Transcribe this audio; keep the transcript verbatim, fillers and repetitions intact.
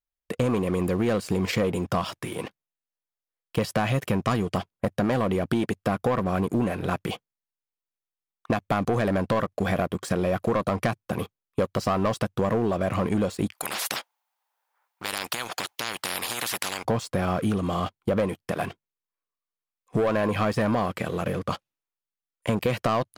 Eminemin The Real Slim Shadyn tahtiin. Kestää hetken tajuta, että melodia piipittää korvaani unen läpi. Näppään puhelimen torkkuherätykselle ja kurotan kättäni, jotta saan nostettua rullaverhon ylös ikkunasta. Vedän keuhkot täyteen Hirsitalon kosteaa ilmaa ja venyttelen. Huoneeni haisee maakellarilta. En kehtaa ottaa